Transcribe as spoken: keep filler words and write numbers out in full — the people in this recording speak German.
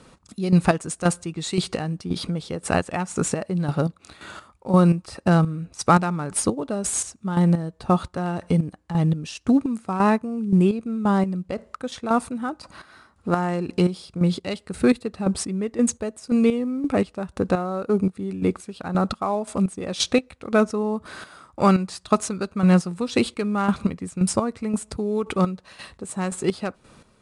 Jedenfalls ist das die Geschichte, an die ich mich jetzt als erstes erinnere. Und ähm, es war damals so, dass meine Tochter in einem Stubenwagen neben meinem Bett geschlafen hat, weil ich mich echt gefürchtet habe, sie mit ins Bett zu nehmen, weil ich dachte, da irgendwie legt sich einer drauf und sie erstickt oder so. Und trotzdem wird man ja so wuschig gemacht mit diesem Säuglingstod. Und das heißt, ich habe